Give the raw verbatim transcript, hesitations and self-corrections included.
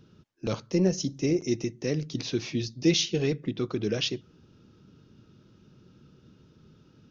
Leur ténacité était telle qu'ils se fussent déchirés plutôt que de lâcher.